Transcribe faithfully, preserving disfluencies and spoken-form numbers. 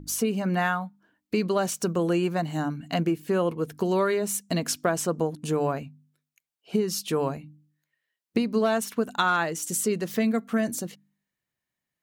see him now, be blessed to believe in him, and be filled with glorious, inexpressible joy. His joy. Be blessed with eyes to see the fingerprints of